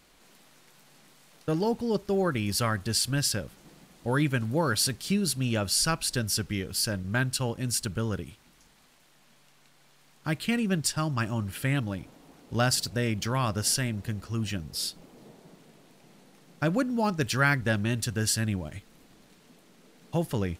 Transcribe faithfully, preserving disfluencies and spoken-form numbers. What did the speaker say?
The local authorities are dismissive, or even worse, accuse me of substance abuse and mental instability. I can't even tell my own family, lest they draw the same conclusions. I wouldn't want to drag them into this anyway. Hopefully,